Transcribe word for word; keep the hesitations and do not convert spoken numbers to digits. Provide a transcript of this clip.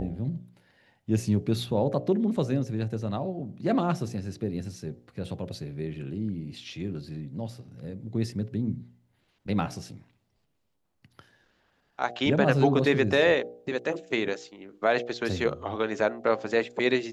viu? E assim, o pessoal, tá todo mundo fazendo cerveja artesanal, e é massa, assim, essa experiência, você- porque é a sua própria cerveja ali, estilos, e, nossa, é um conhecimento bem, bem massa, assim. Aqui E em é massa, eu Pernambuco gosto teve disso. até, teve até feira, assim. Várias pessoas se Sim. organizaram para fazer as feiras